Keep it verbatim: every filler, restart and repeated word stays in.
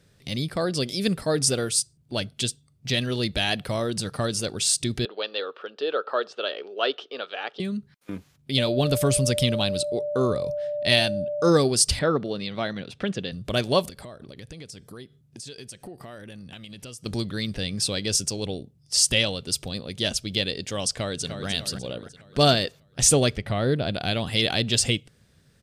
any cards, like even cards that are like just generally bad cards or cards that were stupid when they were printed or cards that I like in a vacuum. Mm. You know, one of the first ones that came to mind was Uro, and Uro was terrible in the environment it was printed in, but I love the card. Like, I think it's a great, it's it's a cool card, and I mean, it does the blue-green thing, so I guess it's a little stale at this point. Like, yes, we get it. It draws cards and cards, ramps cards, and whatever, cards, but I still like the card. I, I don't hate it. I just hate